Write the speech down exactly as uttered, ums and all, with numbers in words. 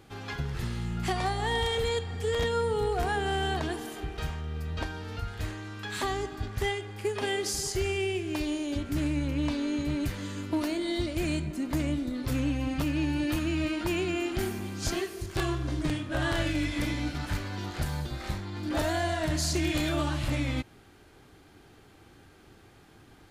قالت له وقف حدك مشيني ولقيت بالايد شفته من بعيد ماشي وحيد.